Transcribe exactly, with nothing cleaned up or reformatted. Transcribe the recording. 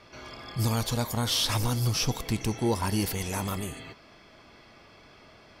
নড়াচড়া করার সামান্য শক্তিটুকু হারিয়ে ফেললাম আমি।